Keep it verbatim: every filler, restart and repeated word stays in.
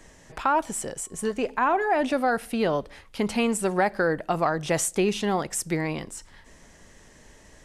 Hypothesis is that the outer edge of our field contains the record of our gestational experience.